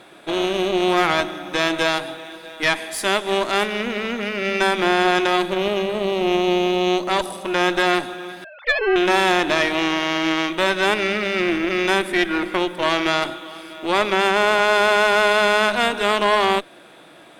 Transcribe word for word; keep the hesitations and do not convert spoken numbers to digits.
وعدده يحسب أن ماله أخلده كلا لينبذن في الحطمة وما أدراك